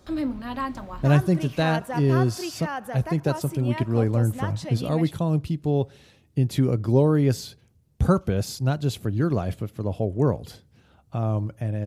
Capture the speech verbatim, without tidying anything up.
And I think that that is, I think that's something we could really learn from, is are we calling people into a glorious purpose, not just for your life, but for the whole world? Um, and it,